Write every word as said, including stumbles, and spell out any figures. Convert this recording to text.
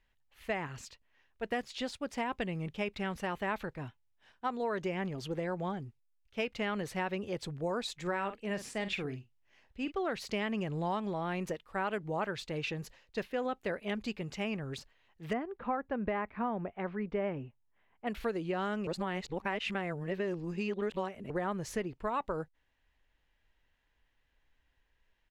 Fast. But that's just what's happening in Cape Town, South Africa. I'm Laura Daniels with Air One. Cape Town is having its worst drought in a century. People are standing in long lines at crowded water stations to fill up their empty containers, then cart them back home every day. And for the young around the city proper,